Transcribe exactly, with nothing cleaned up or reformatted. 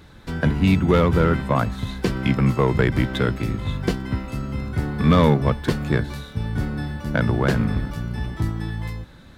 and heed well their advice, even though they be turkeys. Know what to kiss and when.